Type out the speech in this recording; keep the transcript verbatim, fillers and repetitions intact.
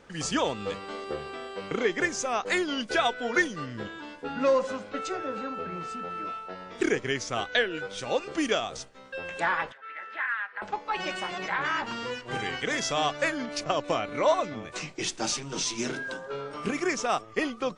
Visión. Regresa el Chapulín. Lo sospeché desde un principio. Regresa el Chompiras. Ya, Chompiras, ya. Tampoco hay que exagerar. Regresa el Chaparrón. Está siendo cierto. Regresa el Doctor